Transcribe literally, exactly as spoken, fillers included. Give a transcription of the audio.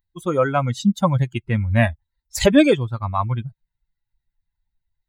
후소 열람을 신청을 했기 때문에 새벽에 조사가 마무리가